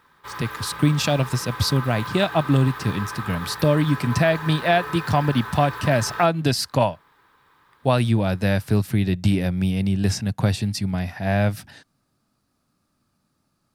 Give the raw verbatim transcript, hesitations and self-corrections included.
Take a screenshot of this episode right here, upload it to your Instagram story. You can tag me at the comedy podcast underscore. While you are there, feel free to D M me any listener questions you might have.